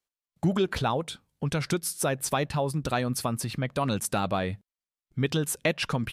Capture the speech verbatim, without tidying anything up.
Google Cloud unterstützt seit zweitausenddreiundzwanzig McDonald's dabei, mittels Edge Computing